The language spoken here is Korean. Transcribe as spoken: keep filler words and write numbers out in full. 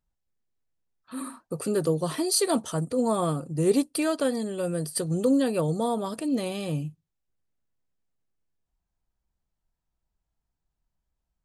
야, 근데 너가 한 시간 반 동안 내리 뛰어다니려면 진짜 운동량이 어마어마하겠네.